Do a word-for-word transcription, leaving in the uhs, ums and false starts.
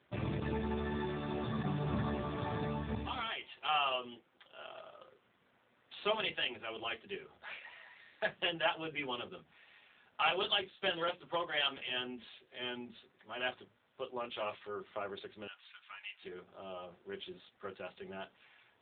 All right. Um, uh, so many things I would like to do, and that would be one of them. I would like to spend the rest of the program, and and might have to put lunch off for five or six minutes if I need to. Uh, Rich is protesting that.